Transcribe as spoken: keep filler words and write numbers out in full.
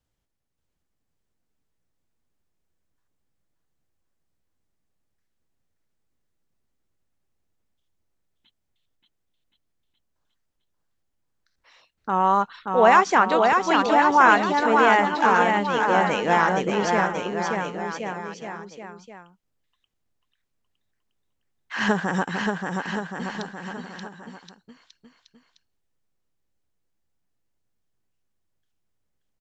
哦，我要想就我要想一天的话，你推荐啊哪个哪个啊哪个路线哪个路线哪个路线路线路线路线。哈哈哈哈哈哈！